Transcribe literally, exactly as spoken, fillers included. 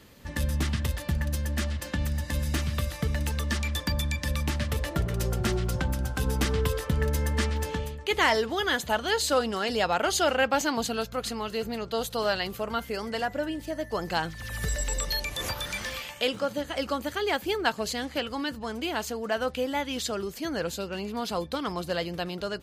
¿Qué tal? Buenas tardes, soy Noelia Barroso. Repasamos en los próximos diez minutos toda la información de la provincia de Cuenca. El concejal, el concejal de Hacienda, José Ángel Gómez Buendía, ha asegurado que la disolución de los organismos autónomos del Ayuntamiento de